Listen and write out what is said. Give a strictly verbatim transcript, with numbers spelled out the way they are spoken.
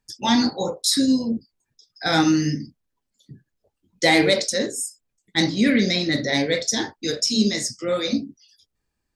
one or two um, directors, and you remain a director, your team is growing,